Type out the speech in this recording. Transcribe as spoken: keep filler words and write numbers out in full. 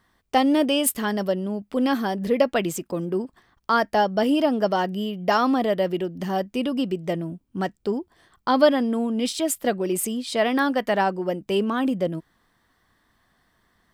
ತನ್ನದೇ ಸ್ಥಾನವನ್ನು ಪುನಃ ದೃಢಪಡಿಸಿಕೊಂಡು, ಆತ ಬಹಿರಂಗವಾಗಿ ಡಾಮರರ ವಿರುದ್ಧ ತಿರುಗಿಬಿದ್ದನು ಮತ್ತು ಅವರನ್ನು ನಿಶ್ಶಸ್ತ್ರಗೊಳಿಸಿ ಶರಣಾಗತರಾಗುವಂತೆ ಮಾಡಿದನು.